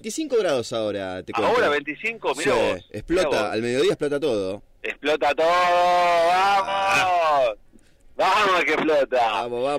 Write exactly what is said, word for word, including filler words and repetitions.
veinticinco grados ahora, te cuento. ¿Ahora veinticinco? Mirá sí, vos. Explota, mirá vos. Al mediodía explota todo. Explota todo, ¡vamos! Ah. ¡Vamos que explota! Vamos, vamos.